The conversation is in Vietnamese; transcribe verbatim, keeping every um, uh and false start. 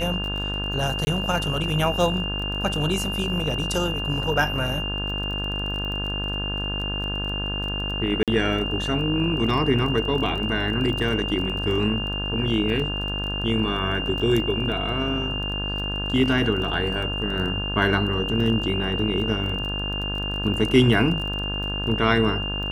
em là thấy hôm qua chúng nó đi với nhau không? Hôm qua chúng nó đi xem phim với cả đi chơi với cùng một hội bạn mà. Thì bây giờ cuộc sống của nó thì nó phải có bạn bè, nó đi chơi là chuyện bình thường, không có gì hết. Nhưng mà tụi tôi cũng đã chia tay rồi lại vài lần rồi, cho nên chuyện này tôi nghĩ là mình phải kiên nhẫn, con trai mà.